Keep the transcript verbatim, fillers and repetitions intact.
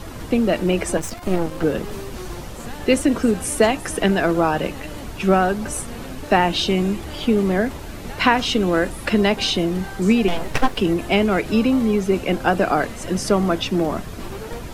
thing that makes us feel good. This includes sex and the erotic, drugs, fashion, humor, passion work, connection, reading, cooking, and or eating, music, and other arts, and so much more.